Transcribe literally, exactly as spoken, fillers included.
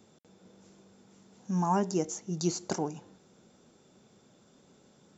молодец иди строй